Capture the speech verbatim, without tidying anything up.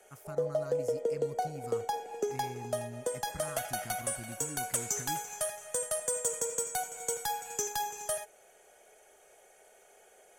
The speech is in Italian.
a fare un'analisi emotiva e, e pratica proprio di quello che il califfo